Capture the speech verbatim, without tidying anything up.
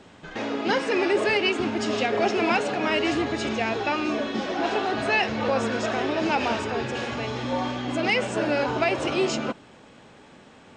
Воно символізує різні почуття. Кожна маска має різні почуття. Там, наприклад, це посмішка, головна маска на цьому день. За нею ховаються інші.